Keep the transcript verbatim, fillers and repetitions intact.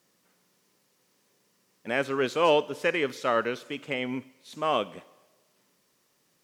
And as a result, the city of Sardis became smug.